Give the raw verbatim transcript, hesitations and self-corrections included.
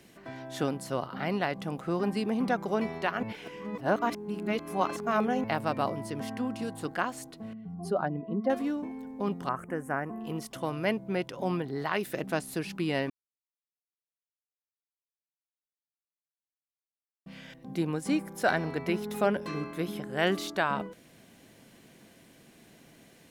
Schon zur Einleitung hören Sie im Hintergrund dann die Welt vor Askamring. Er war bei uns im Studio zu Gast zu einem Interview und brachte sein Instrument mit, um live etwas zu spielen. Die Musik zu einem Gedicht von Ludwig Rellstab.